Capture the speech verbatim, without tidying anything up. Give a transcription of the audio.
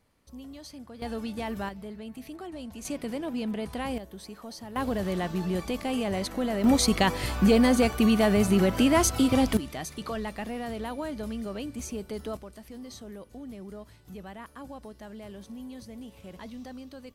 Niños en Collado Villalba, del veinticinco al veintisiete de noviembre trae a tus hijos al Ágora de la Biblioteca y a la Escuela de Música, llenas de actividades divertidas y gratuitas. Y con la carrera del agua el domingo veintisiete, tu aportación de solo un euro llevará agua potable a los niños de Níger. Ayuntamiento de